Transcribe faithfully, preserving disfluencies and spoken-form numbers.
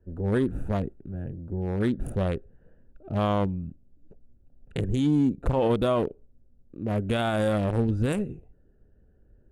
Great fight, man. Great fight. Um, and he called out my guy, uh, Jose.